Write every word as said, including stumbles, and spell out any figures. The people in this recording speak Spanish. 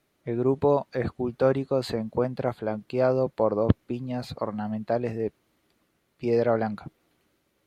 El grupo escultórico se encuentra flanqueado por dos piñas ornamentales de piedra blanca.